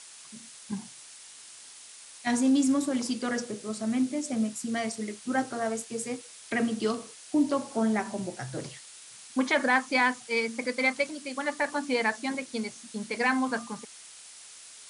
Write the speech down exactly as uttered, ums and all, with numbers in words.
Asimismo, solicito respetuosamente se me exima de su lectura toda vez que se remitió junto con la convocatoria. Muchas gracias, eh, Secretaría Técnica. Igual está a consideración de quienes integramos las consecuencias